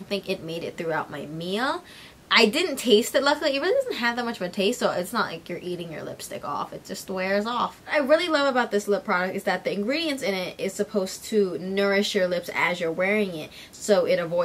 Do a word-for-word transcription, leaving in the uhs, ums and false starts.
think it made it throughout my meal. I didn't taste it, luckily. It really doesn't have that much of a taste, so it's not like you're eating your lipstick off. It just wears off. What I really love about this lip product is that the ingredients in it is supposed to nourish your lips as you're wearing it, so it avoids